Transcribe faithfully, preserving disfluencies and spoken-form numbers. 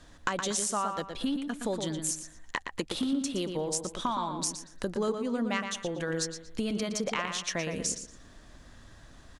I just saw the pink effulgence, the cane tables, the palms, the globular match holders, the indented ashtrays.